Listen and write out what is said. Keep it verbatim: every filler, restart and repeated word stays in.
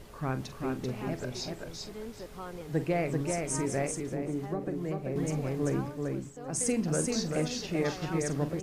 crime to crime to habit. The gangs, the gangs says that will be rubbing their hands in glee. A sentiment, as Chair Professor Robert